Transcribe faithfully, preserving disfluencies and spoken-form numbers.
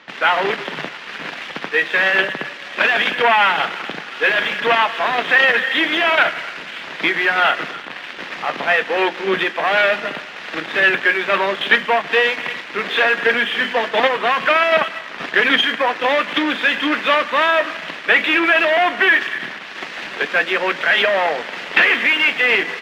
Sa route, c'est celle de la victoire, de la victoire française qui vient, qui vient après beaucoup d'épreuves, toutes celles que nous avons supportées, toutes celles que nous supporterons encore, que nous supporterons tous et toutes ensemble, mais qui nous mèneront au but, c'est-à-dire au triomphe définitif.